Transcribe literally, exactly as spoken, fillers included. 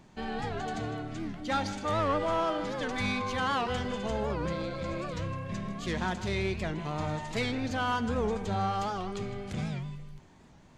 Just for wolves to reach out and hold me, she had taken her things and moved on.